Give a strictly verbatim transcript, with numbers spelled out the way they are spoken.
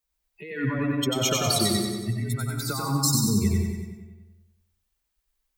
Hey everybody, Josh Ross here, and here's my new song, Single Again.